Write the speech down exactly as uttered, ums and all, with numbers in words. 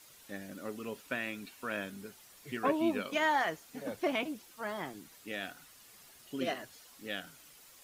and our little fanged friend, Hirohito. Oh, yes, yes. The fanged friend. Yeah. Please. Yes. Yeah.